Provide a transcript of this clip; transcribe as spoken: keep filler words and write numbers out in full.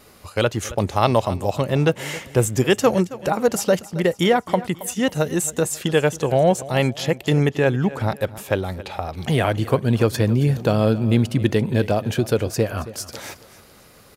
relativ spontan noch am Wochenende. Das dritte, und da wird es vielleicht wieder eher komplizierter, ist, dass viele Restaurants ein Check-in mit der Luca-App verlangt haben. Ja, die kommt mir nicht aufs Handy. Da nehme ich die Bedenken der Datenschützer doch sehr ernst.